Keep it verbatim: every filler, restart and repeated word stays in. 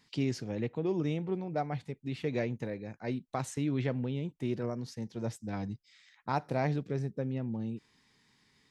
Esqueço, velho. É quando eu lembro, não dá mais tempo de chegar a entrega. Aí passei hoje a manhã inteira lá no centro da cidade, atrás do presente da minha mãe.